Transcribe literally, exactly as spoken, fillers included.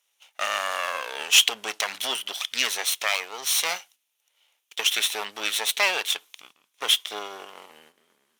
чтобы там воздух не застаивался, потому что если он будет застаиваться, просто